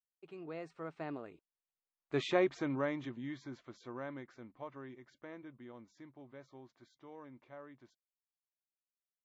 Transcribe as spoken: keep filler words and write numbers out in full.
making wares for a family. The shapes and range of uses for ceramics and pottery expanded beyond simple vessels to store and carry to